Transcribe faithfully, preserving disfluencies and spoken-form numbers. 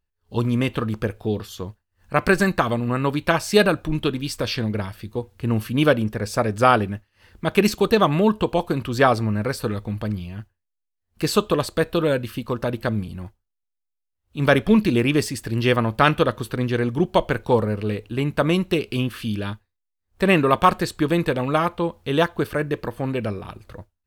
Ogni metro di percorso rappresentavano una novità sia dal punto di vista scenografico, che non finiva di interessare Zalin, ma che riscuoteva molto poco entusiasmo nel resto della compagnia, che sotto l'aspetto della difficoltà di cammino. In vari punti le rive si stringevano tanto da costringere il gruppo a percorrerle lentamente e in fila, tenendo la parte spiovente da un lato e le acque fredde e profonde dall'altro.